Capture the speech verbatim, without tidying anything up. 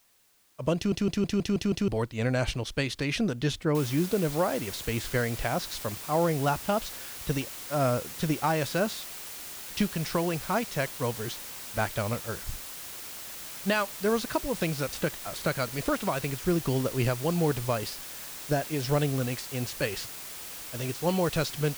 Ubuntu aboard the International Space Station. The distro is used in a variety of spacefaring tasks, from powering laptops to the uh, to the I S S to controlling high-tech rovers back down on Earth. Now, there was a couple of things that stuck uh, stuck out to me. First of all, I think it's really cool that we have one more device that is running Linux in space. I think it's one more testament